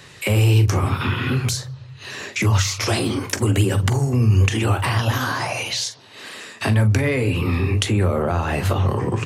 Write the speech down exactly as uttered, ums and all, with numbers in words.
Abrams, your strength will be a boon to your allies and a bane to your rivals.